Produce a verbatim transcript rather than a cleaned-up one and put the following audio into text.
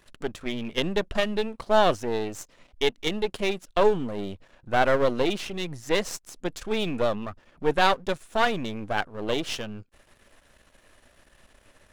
between independent clauses, it indicates only that a relation exists between them without defining that relation.